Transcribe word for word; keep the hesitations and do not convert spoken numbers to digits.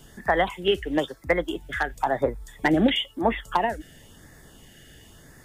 صلاحيات المجلس البلدي اتخاذ القرار هذا، يعني مش مش قرار